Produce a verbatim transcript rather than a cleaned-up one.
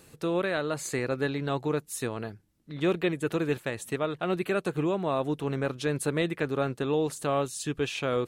alla sera dell'inaugurazione. Gli organizzatori del festival hanno dichiarato che l'uomo ha avuto un'emergenza medica durante l'All Stars Super Show